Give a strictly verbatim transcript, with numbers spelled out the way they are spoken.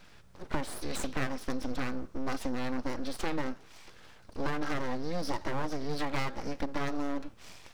of course, some parents spend some time messing around with it and just trying to learn how to use it. There was a user guide that you could download